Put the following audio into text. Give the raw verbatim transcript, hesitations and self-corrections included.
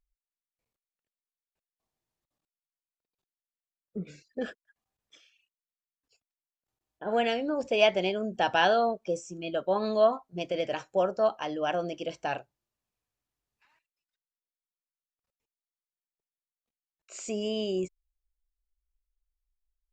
Ah, bueno, a mí me gustaría tener un tapado que si me lo pongo, me teletransporto al lugar donde quiero estar. Sí,